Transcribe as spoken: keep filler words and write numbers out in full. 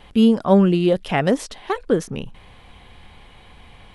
Being only a chemist helpless me.